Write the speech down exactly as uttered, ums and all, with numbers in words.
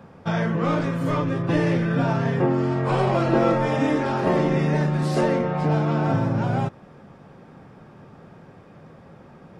I'm running from the daylight. Oh, I love it and I hate it at the same time.